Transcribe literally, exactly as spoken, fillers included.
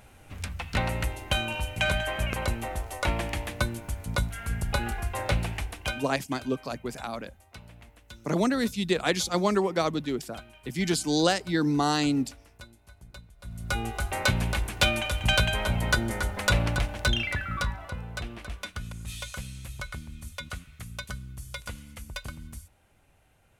life might look like without it. But I wonder if you did. I just, I wonder what God would do with that. If you just let your mind